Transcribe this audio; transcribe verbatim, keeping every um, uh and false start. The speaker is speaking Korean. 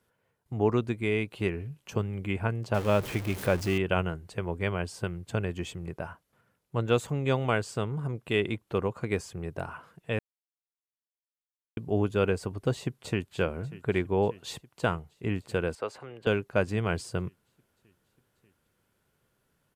모르드게의 길, 존귀한 자가 되기까지라는 제목의 말씀 전해주십니다. 먼저 성경 말씀 함께 읽도록 하겠습니다. 십오 절에서부터 십칠 절, 그리고 십 장 일 절에서 삼 절까지 말씀.